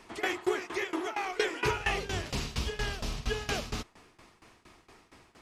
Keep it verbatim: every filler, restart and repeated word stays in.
Can't quit, get rowdy.